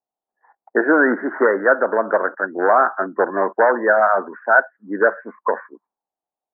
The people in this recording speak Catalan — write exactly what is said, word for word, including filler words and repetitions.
És un edifici aïllat de planta rectangular entorn al qual hi ha adossats diversos cossos.